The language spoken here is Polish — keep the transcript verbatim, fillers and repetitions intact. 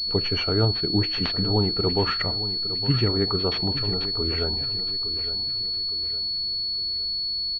Pocieszający uścisk dłoni proboszcza widział jego zasmucone spojrzenie.